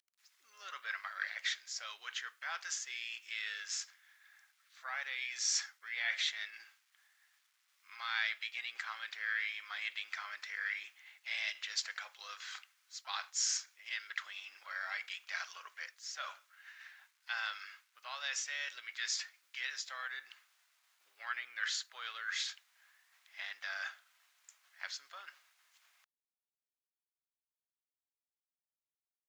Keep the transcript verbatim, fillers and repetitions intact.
a little bit of my reaction. So what you're about to see is Friday's reaction, my beginning commentary, my ending commentary, and just a couple of spots in between where I geeked out a little bit. So, um, with all that said, let me just get it started. Warning, there's spoilers, and uh, have some fun.